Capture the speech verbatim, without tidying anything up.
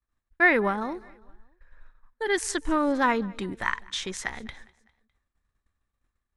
Very well. Let us suppose I do that, she said.